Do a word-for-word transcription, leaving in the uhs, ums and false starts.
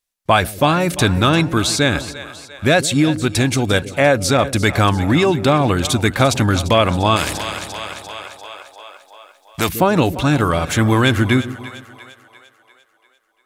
by five to nine percent. That's yield potential that adds up to become real dollars to the customer's bottom line. The final planter option we're introducing